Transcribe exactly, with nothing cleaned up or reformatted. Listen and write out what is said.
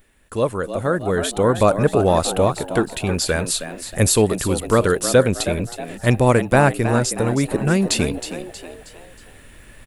Glover at the hardware store bought Nippewa stock at thirteen cents and sold it to his brother at seventeen and bought it back in less than a week at nineteen.